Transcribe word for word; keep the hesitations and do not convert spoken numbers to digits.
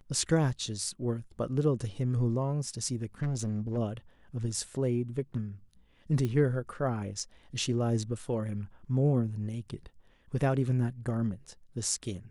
A scratch is worth but little to him who longs to see the crimson blood of his flayed victim, and to hear her cries as she lies before him more than naked, without even that garment, the skin.